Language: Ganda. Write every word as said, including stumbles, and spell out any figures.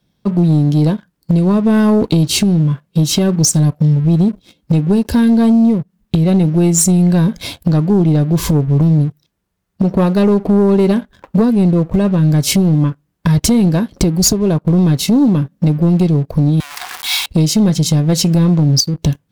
guyingira ne wabaawo ekyuma ekyagusala ku mubiri ne gwekanga nnyo era ne gwezinga nga guwulira gufa obulumi. Mu kwagala okuwoolera gwagenda okulaba nga kyuma ate nga tegusobola kuluma kyuma ne gwongera okunyinga. Ekyuma kye kyava kigamba omusota,